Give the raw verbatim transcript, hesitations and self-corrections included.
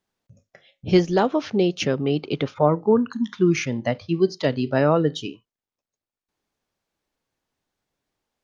His love of nature made it a foregone conclusion that he would study biology.